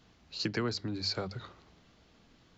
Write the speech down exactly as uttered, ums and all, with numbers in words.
хиты восьмидесятых